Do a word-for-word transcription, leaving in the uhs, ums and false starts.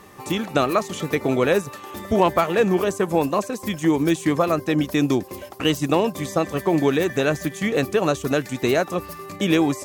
dans la société congolaise. Pour en parler, nous recevons dans ce studio M. Valentin Mitendo, président du Centre congolais de l'Institut international du théâtre. Il est aussi